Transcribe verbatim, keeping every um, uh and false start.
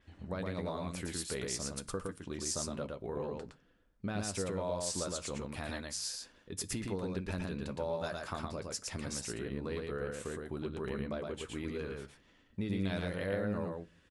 riding along through space on its perfectly summed-up world, master of all celestial mechanics, its people independent of all that complex chemistry and labor for equilibrium by which we live, needing neither air nor